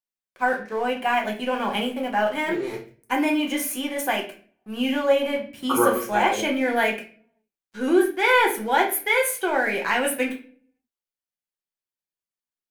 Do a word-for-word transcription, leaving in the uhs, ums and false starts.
part droid guy, like you don't know anything about him, mm-hmm. and then you just see this like mutilated piece Gross of flesh, thing. And you're like, who's this? What's this story? I was thinking.